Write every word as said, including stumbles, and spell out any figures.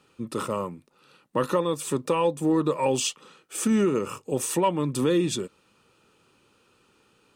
te gaan, maar kan het vertaald worden als vurig of vlammend wezen.